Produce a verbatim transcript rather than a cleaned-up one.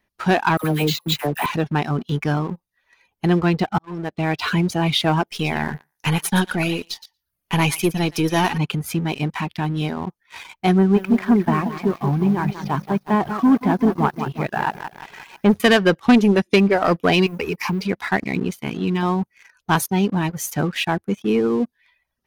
put our relationship ahead of my own ego. And I'm going to own that there are times that I show up here and it's not great. And I see that I do that and I can see my impact on you. And when we can come back to owning our stuff like that, who doesn't want to hear that? Instead of the pointing the finger or blaming, but you come to your partner and you say, you know, last night when I was so sharp with you,